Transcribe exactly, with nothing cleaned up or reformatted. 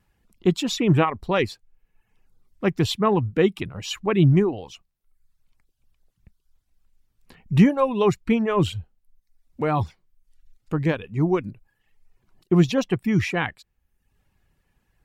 It just seems out of place, like the smell of bacon or sweaty mules. Do you know Los Pinos? Well, forget it, you wouldn't. It was just a few shacks.